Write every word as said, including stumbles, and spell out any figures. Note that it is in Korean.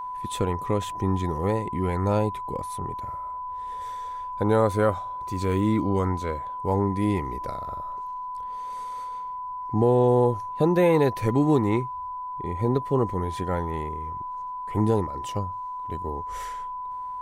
피처링 크러쉬 빈지노의 You and I 듣고 왔습니다. 안녕하세요. 디제이 우원재 웡디입니다. 뭐 현대인의 대부분이 이 핸드폰을 보는 시간이 굉장히 많죠. 그리고